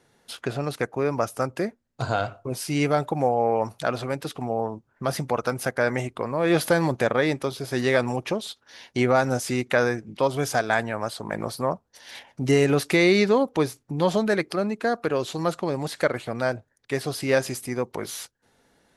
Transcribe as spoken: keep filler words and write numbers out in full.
que son los que acuden bastante, Ajá. pues sí van como a los eventos como más importantes acá de México, ¿no? Ellos están en Monterrey, entonces se llegan muchos y van así cada dos veces al año más o menos, ¿no? De los que he ido, pues no son de electrónica, pero son más como de música regional, que eso sí he asistido pues